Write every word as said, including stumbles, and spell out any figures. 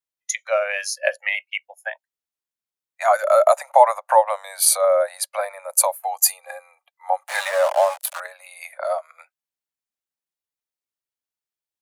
to go as, as many people think. Yeah, I, I think part of the problem is uh, he's playing in the top fourteen, and Montpellier aren't really um,